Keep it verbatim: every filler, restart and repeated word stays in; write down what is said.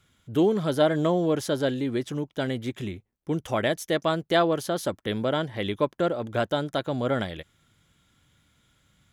दोन हजार णव वर्सा जाल्ली वेंचणूक ताणें जिखली, पूण थोड्याच तेंपान त्या वर्सा सप्टेंबरांत हेलिकॉप्टर अपघातांत ताका मरण आयलें.